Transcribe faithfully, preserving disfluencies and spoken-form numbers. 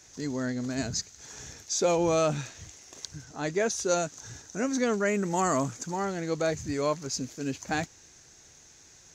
be wearing a mask. So uh, I guess uh, I know it's going to rain tomorrow. Tomorrow I'm going to go back to the office and finish packing.